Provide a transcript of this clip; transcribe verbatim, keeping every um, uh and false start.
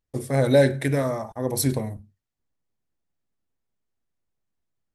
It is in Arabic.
فيها لاج كده، حاجه بسيطه يعني.